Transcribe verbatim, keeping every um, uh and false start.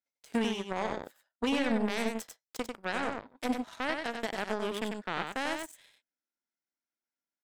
to evolve. We are meant to grow. And part of the evolution process